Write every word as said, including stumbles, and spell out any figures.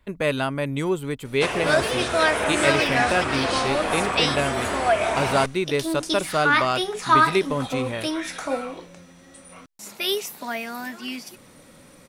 ਦਿਨ ਪਹਿਲਾਂ ਮੈਂ ਨਿਊਜ਼ ਵਿੱਚ ਵੇਖ ਰਿਹਾ ਸੀ ਕਿ ਐਲੀਫੈਂਟਾ ਦੀਪ ਦੇ ਤਿੰਨ ਪਿੰਡਾਂ ਵਿੱਚ ਆਜ਼ਾਦੀ ਦੇ ਸੱਤਰ ਸਾਲ ਬਾਅਦ ਬਿਜਲੀ ਪਹੁੰਚੀ ਹੈ।